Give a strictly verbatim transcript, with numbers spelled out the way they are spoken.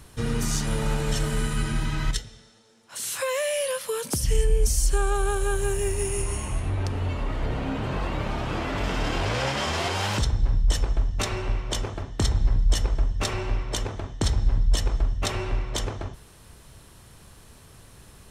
Afraid of what's inside.